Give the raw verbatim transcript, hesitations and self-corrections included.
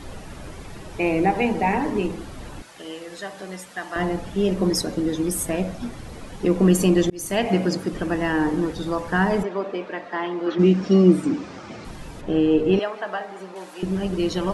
É, na verdade, é, eu já estou nesse trabalho aqui, ele começou aqui em dois mil e sete. Eu comecei em dois mil e sete, depois eu fui trabalhar em outros locais e voltei para cá em dois mil e quinze. É, ele é um trabalho desenvolvido na igreja local.